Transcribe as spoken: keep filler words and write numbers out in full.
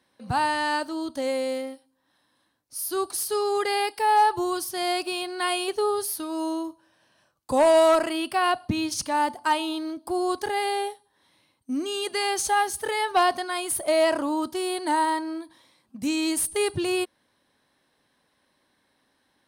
badute, zuk zure kabuz egin nahi duzu, korrika pixkat hain kutre, ni desastre bat naiz errutinan, disiplina.